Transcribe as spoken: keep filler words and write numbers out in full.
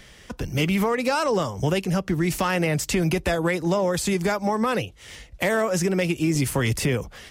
Maybe you've already got a loan. Well, they can help you refinance, too, and get that rate lower so you've got more money. Arrow is going to make it easy for you, too.